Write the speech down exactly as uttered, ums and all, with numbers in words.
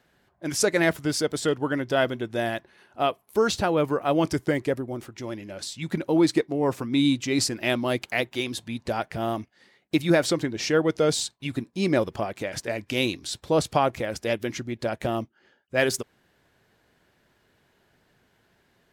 In the second half of this episode, we're going to dive into that. Uh, first, however, I want to thank everyone for joining us. You can always get more from me, Jason, and Mike at gamesbeat dot com. If you have something to share with us, you can email the podcast at games plus podcast at venturebeat dot com. That is the